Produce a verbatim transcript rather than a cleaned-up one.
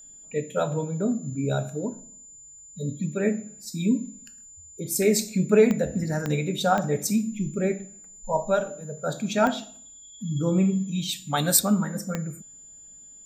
tetrabromidone B R four, and cuprate C U. It says cuprate, that means it has a negative charge. Let's see, cuprate copper with a plus two charge, bromine each minus one, minus one into four.